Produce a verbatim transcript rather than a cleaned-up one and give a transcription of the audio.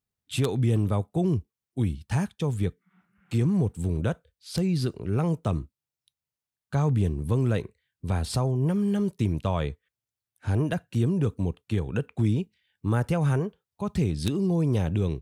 triệu biền vào cung, ủy thác cho việc kiếm một vùng đất xây dựng lăng tẩm. Cao Biền vâng lệnh, và sau năm năm tìm tòi, hắn đã kiếm được một kiểu đất quý mà theo hắn có thể giữ ngôi nhà Đường